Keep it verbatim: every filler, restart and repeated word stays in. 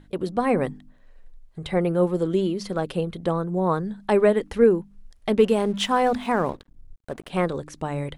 It was Byron, and turning over the leaves till I came to Don Juan, I read it through, and began Childe Harold, but the candle expired.